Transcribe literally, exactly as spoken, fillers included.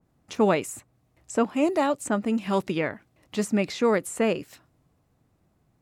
choice. So hand out something healthier. Just make sure it's safe.